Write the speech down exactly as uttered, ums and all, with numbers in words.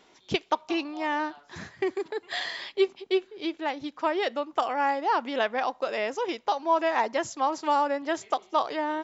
keep talking ya. if if if like he quiet don't talk right then I'll be like very awkward eh, so he talk more then I just smile smile then just talk talk ya.